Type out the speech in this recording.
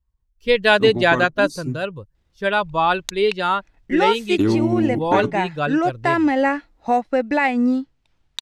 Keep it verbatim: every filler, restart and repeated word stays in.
खेढा दे जैदातर संदर्भ छड़ा बाल प्ले जां प्लेइंग इन बाल दी गल्ल करदे न।